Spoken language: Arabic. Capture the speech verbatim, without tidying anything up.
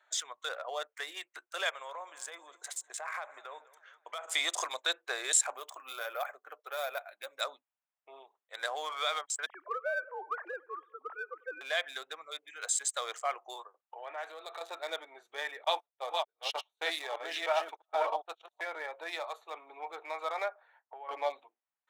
خش منطقة، هو تلاقيه ط طلع من وراهم إزاي وس سحب من دوّة وبيعرف يدخل منطقة يسحب ويدخل لوحده كده بطريقة لأ جامدة أوي. إمم. إن هو بقى ما بيستناش الكورة اللاعب اللي قدامه إن هو يدّي له الassist أو يرفع له كورة. هو أنا عايز أقول لك أصلًا أنا بالنسبة لي أفضل شخصية مش بقى في الكورة أفضل شخصية رياضية أصلًا من وجهة نظري أنا هو رونالدو.